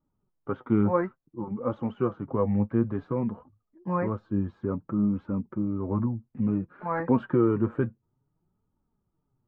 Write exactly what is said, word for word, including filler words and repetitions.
Parce que Oui, euh, ascenseur, c'est quoi? Monter, descendre. Tu oui, vois, c'est, c'est un peu, c'est un peu relou. Mais je oui. pense que le fait